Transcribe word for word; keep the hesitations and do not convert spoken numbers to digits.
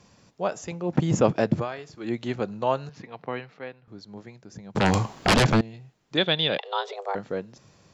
What single piece of advice would you give a non-Singaporean friend who's moving to Singapore? Do you have any, do you have any like non-Singaporean friends?